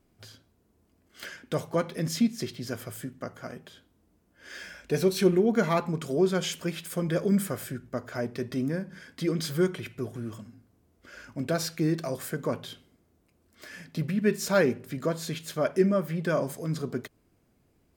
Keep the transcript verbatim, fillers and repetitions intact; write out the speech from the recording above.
Doch Gott entzieht sich dieser Verfügbarkeit. Der Soziologe Hartmut Rosa spricht von der Unverfügbarkeit der Dinge, die uns wirklich berühren. Und das gilt auch für Gott. Die Bibel zeigt, wie Gott sich zwar immer wieder auf unsere Begrenzungen